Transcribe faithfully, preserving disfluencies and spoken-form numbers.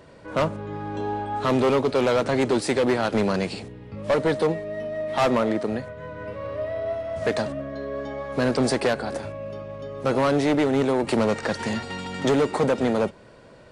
हाँ, हम दोनों को तो लगा था कि तुलसी का भी हार नहीं मानेगी, और फिर तुम हार मान ली तुमने। बेटा, मैंने तुमसे क्या कहा था, भगवान जी भी उन्हीं लोगों की मदद करते हैं जो लोग खुद अपनी मदद